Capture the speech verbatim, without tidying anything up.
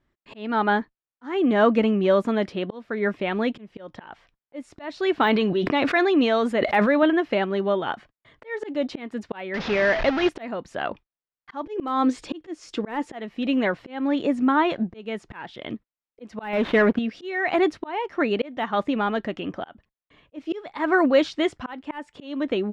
Hey, Mama. I know getting meals on the table for your family can feel tough, especially finding weeknight-friendly meals that everyone in the family will love. There's a good chance it's why you're here, at least I hope so. Helping moms take the stress out of feeding their family is my biggest passion. It's why I share with you here, and it's why I created the Healthy Mama Cooking Club. If you've ever wished this podcast came with a